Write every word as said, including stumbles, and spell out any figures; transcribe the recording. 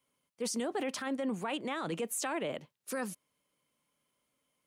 There's no better time than right now to get started. For a